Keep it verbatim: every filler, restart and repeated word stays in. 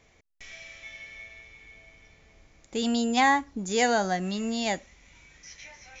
ты меня делала минет